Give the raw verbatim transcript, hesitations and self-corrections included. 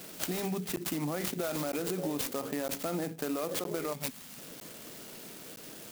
این بود که تیم‌هایی که در معرض گستاخی هستند اطلاعات را به راحتی